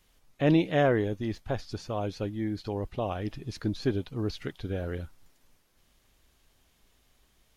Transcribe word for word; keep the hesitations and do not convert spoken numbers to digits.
Any area these pesticides are used or applied is considered a restricted area.